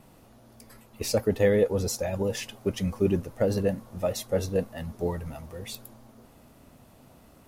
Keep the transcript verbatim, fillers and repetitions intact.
A secretariat was established, which included the president, vice president and board members.